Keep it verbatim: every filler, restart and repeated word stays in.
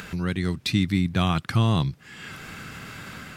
radio t v dot com.